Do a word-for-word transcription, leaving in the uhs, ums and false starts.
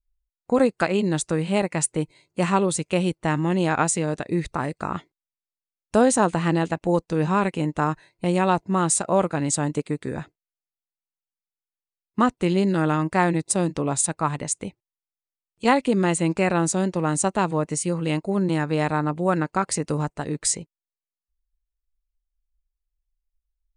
Kurikka innostui herkästi ja halusi kehittää monia asioita yhtä aikaa. Toisaalta häneltä puuttui harkintaa ja jalat maassa organisointikykyä. Matti Linnoila on käynyt Sointulassa kahdesti. Jälkimmäisen kerran Sointulan satavuotisjuhlien kunniavieraana vuonna kaksituhattayksi.